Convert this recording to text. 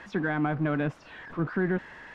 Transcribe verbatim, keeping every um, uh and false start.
Instagram, I've noticed recruiters